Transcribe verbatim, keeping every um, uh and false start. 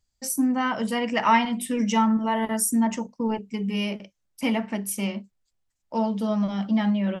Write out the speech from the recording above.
arasında özellikle aynı tür canlılar arasında çok kuvvetli bir telepati olduğunu inanıyorum.